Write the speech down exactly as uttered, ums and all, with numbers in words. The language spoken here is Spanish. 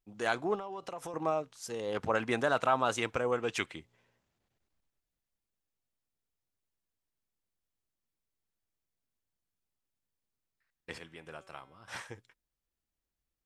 De alguna u otra forma, se- por el bien de la trama, siempre vuelve Chucky. Es el bien de la trama.